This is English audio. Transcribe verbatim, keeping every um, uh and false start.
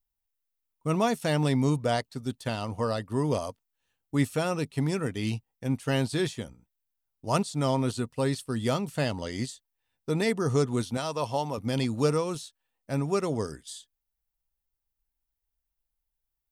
When my family moved back to the town where I grew up, we found a community in transition. Once known as a place for young families, the neighborhood was now the home of many widows and widowers.